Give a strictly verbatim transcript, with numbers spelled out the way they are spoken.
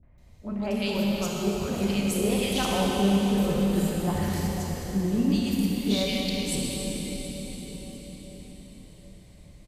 Und haben vor Wochen in das erste Album veröffentlicht. Nicht